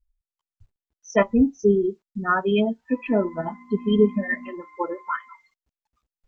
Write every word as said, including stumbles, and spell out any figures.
Second seed Nadia Petrova defeated her in the quarterfinals.